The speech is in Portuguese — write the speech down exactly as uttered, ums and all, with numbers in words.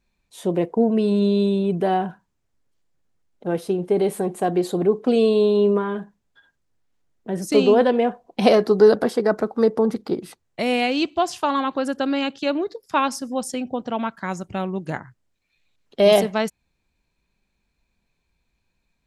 sobre a comida. Eu achei interessante saber sobre o clima. Mas eu tô Sim. doida mesmo. É, eu tô doida para chegar para comer pão de queijo. É, e posso te falar uma coisa também, aqui é muito fácil você encontrar uma casa para alugar. Você É, vai